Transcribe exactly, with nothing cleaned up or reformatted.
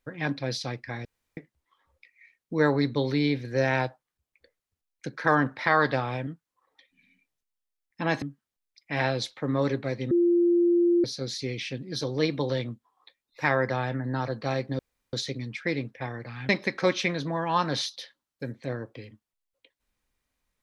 or anti-psychiatric, where we believe that the current paradigm, and I think as promoted by the American Association, is a labeling paradigm and not a diagnosing and treating paradigm. I think that coaching is more honest than therapy.